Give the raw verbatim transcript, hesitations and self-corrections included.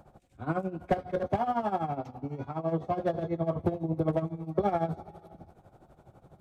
Angkat ke depan, dihalau saja dari nomor punggung delapan belas.